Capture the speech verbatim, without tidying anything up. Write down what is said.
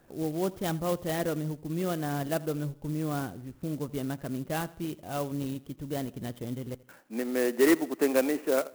wowote ambao tayari wamehukumiwa na labda wamehukumiwa vifungo vya miaka mingapi au ni kitu gani kinachoendelea? Nimejaribu kutenganisha